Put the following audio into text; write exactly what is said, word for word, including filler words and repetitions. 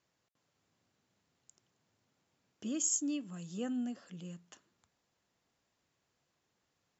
песни военных лет